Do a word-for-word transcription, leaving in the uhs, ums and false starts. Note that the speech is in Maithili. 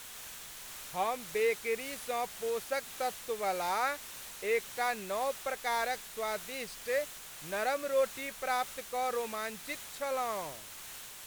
हम बेकरीसँ पोषक तत्ववला एकटा नव प्रकारक स्वादिष्ट नरम रोटी प्राप्त कऽ रोमाञ्चित छलहुँ।